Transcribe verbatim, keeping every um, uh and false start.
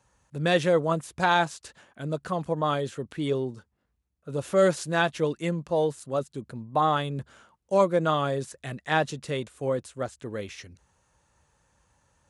The measure once passed and the compromise repealed, the first natural impulse was to combine, organize, and agitate for its restoration.